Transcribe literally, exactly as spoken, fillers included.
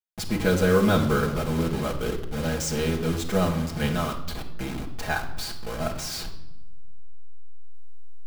It's because I remember but a little of it that I say those drums may not be taps for us.